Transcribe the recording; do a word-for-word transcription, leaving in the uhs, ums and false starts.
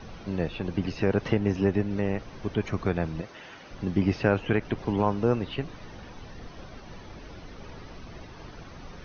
Ne, şimdi bilgisayarı temizledin mi? Bu da çok önemli. Şimdi bilgisayar sürekli kullandığın için